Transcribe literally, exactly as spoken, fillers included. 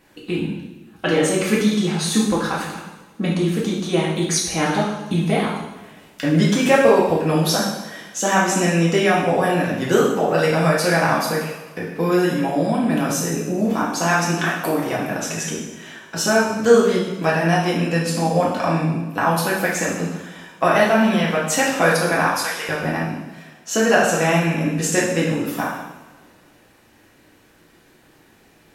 Og det er altså ikke fordi, de har superkræfter, men det er fordi, de er eksperter i vejret. Jamen, vi kigger på prognoser, så har vi sådan en idé om, hvor han, vi ved, hvor der ligger højtryk og aftryk, både i morgen, men også en uge frem, så har vi sådan en ret god idé om, hvad der skal ske. Og så ved vi, hvordan er vinden, den snor rundt om lavtryk for eksempel. Og alt afhængig af, hvor tæt højtryk og lavtryk ligger på hinanden, så vil der altså være en, en bestemt vind ud fra.